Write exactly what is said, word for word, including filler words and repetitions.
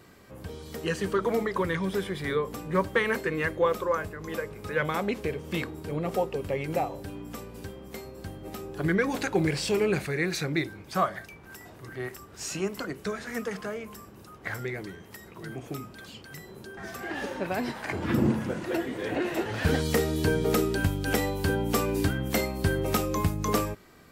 Y así fue como mi conejo se suicidó. Yo apenas tenía cuatro años. Mira aquí, se llamaba mister Figo. Es una foto, está guindado. A mí me gusta comer solo en la feria del Sambil, ¿sabes? Porque siento que toda esa gente que está ahí es amiga mía. Comemos juntos. ¿Verdad?